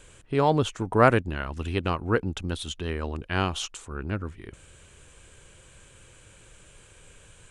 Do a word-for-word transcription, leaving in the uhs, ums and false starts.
He almost regretted now that he had not written to Missus Dale and asked for an interview.